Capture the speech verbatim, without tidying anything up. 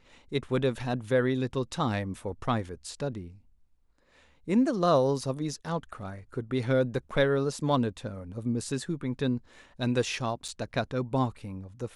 it would have had very little time for private study. In the lulls of his outcry could be heard the querulous monotone of Missus Hoopington and the sharp staccato barking of the